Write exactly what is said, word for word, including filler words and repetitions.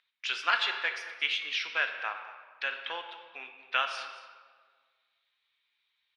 Czy znacie tekst pieśni Schuberta Der Tod und das